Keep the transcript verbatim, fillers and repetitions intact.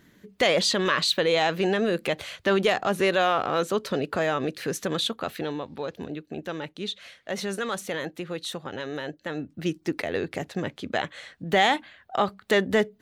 teljesen másfelé elvinnem őket. De ugye azért az otthoni kaja, amit főztem, az sokkal finomabb volt mondjuk, mint a Mac is, és ez nem azt jelenti, hogy soha nem ment, nem vittük el őket Macibe. De, a, de, de